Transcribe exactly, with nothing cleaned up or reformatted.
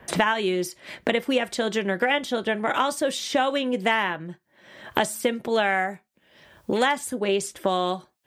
values. But if we have children or grandchildren, we're also showing them a simpler, less wasteful,